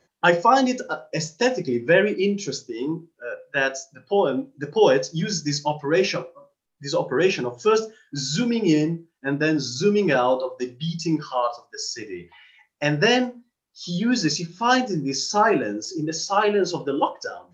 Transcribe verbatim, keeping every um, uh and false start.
I find it aesthetically very interesting uh, that the poem, the poet used this operation, this operation of first zooming in and then zooming out of the beating heart of the city. And then he uses, he finds in this silence, in the silence of the lockdown,